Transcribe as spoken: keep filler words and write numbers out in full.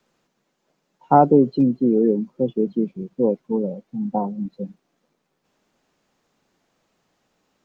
他对竞技游泳科学技术做出了重大贡献。